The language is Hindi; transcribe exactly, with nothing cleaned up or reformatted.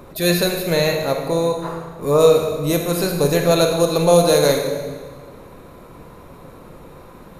सिचुएशंस में आपको ये प्रोसेस बजट वाला तो बहुत लंबा हो जाएगा।